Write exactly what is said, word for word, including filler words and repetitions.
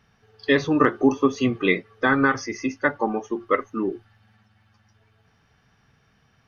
Es un recurso simple, tan narcisista como superfluo.